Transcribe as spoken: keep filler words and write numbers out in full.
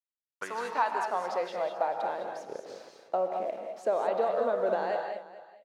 So we've had this conversation like five times. Okay, so I don't remember that.